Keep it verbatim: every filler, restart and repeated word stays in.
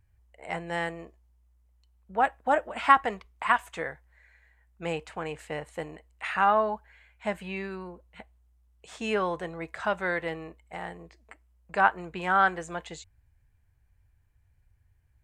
and then what what happened after May twenty-fifth, and how have you healed and recovered and and gotten beyond as much as